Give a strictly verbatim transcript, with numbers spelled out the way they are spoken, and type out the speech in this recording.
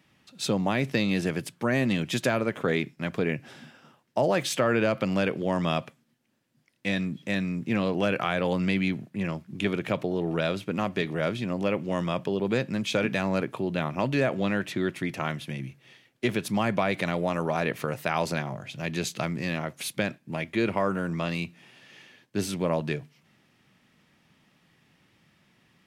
So my thing is if it's brand new, just out of the crate, and I put it in, I'll like start it up and let it warm up and, and, you know, let it idle and maybe, you know, give it a couple little revs, but not big revs, you know, let it warm up a little bit and then shut it down and let it cool down. I'll do that one or two or three times maybe. If it's my bike and I want to ride it for a thousand hours and I just, I'm, you know, I've spent my good hard earned money, this is what I'll do.